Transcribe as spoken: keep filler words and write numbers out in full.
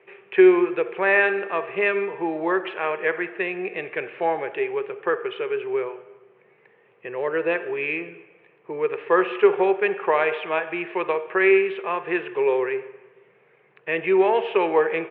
to the plan of Him who works out everything in conformity with the purpose of His will, in order that we, who were the first to hope in Christ, might be for the praise of His glory. And you also were in